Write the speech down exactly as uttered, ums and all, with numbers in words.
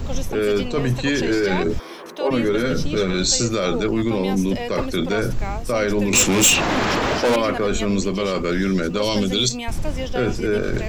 e, tabii ki e, ona göre e, sizler de uygun olduğu takdirde dahil olursunuz. Falan arkadaşlarımızla beraber yürümeye devam ederiz. Evet, e,